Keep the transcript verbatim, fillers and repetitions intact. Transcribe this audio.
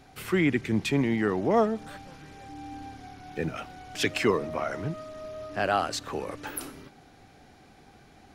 free to continue your work in a secure environment at Oscorp.